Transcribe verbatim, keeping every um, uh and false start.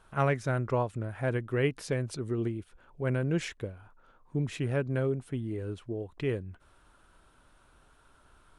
Alexandrovna had a great sense of relief when Annushka, whom she had known for years, walked in.